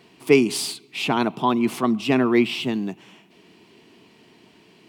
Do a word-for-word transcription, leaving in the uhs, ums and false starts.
face shine upon you from generation